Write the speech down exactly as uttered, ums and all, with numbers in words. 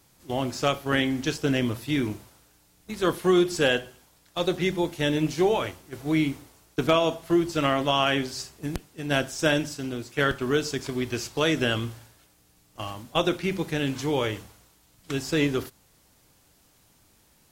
long-suffering, just to name a few. These are fruits that other people can enjoy. If we develop fruits in our lives in, in that sense and those characteristics, if we display them, um, other people can enjoy, let's say, the